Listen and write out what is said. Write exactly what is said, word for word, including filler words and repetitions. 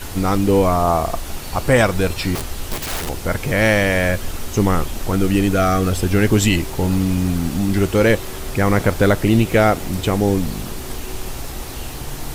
andando a, a perderci, perché insomma quando vieni da una stagione così con un giocatore che ha una cartella clinica diciamo